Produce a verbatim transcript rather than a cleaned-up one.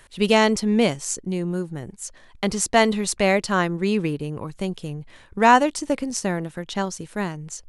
She began to miss new movements, and to spend her spare time rereading or thinking, rather to the concern of her Chelsea friends.